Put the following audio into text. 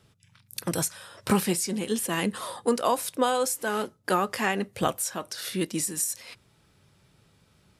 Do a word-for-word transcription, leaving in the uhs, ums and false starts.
und das Professionellsein und oftmals da gar keinen Platz hat für dieses